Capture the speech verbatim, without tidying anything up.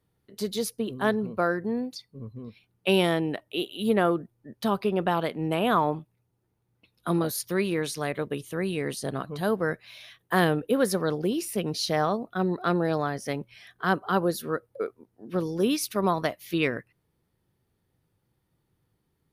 to just be Mhm. unburdened. Mhm. And, y you know, talking about it now, almost three years later, it'll be three years in Mhm. October, um, it was a releasing, Shell, I'm I'm realizing. I I was re uh, released from all that fear.